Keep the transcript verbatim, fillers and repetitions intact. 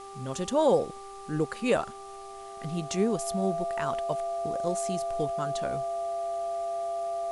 Not at all. Look here. And he drew a small book out of Elsy's portmanteau.